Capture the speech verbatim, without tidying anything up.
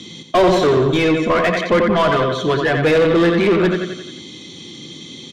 Also new for export models was the availability of a